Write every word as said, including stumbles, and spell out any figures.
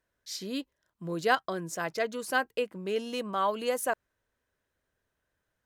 शी, म्हज्या अनसाच्या ज्युसांत एक मेल्ली मावली आसा.